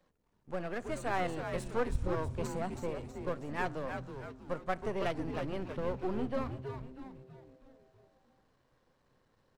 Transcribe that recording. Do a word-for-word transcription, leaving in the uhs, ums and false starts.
Bueno, gracias al esfuerzo que se hace coordinado por parte del Ayuntamiento, unido